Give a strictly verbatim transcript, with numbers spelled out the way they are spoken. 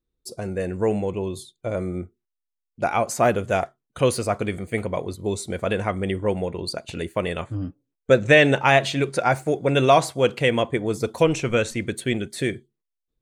and then role models um, that outside of that, closest I could even think about was Will Smith. I didn't have many role models, actually, funny enough. Mm. But then I actually looked at, I thought when the last word came up, it was the controversy between the two.